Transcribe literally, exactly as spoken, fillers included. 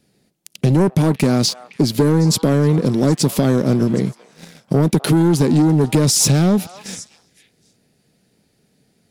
And your podcast is very inspiring and lights a fire under me. I want the careers that you and your guests have